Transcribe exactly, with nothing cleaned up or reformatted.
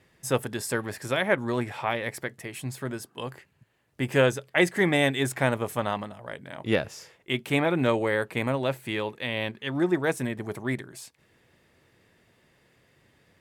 myself a disservice because I had really high expectations for this book because Ice Cream Man is kind of a phenomenon right now. Yes. It came out of nowhere, came out of left field, and it really resonated with readers.